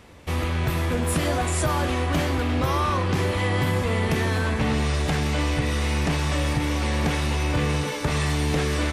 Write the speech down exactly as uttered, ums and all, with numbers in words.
until I saw you in the morning.